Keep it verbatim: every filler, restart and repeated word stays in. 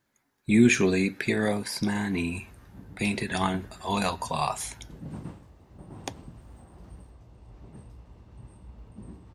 Usually Pirosmani painted on oilcloth.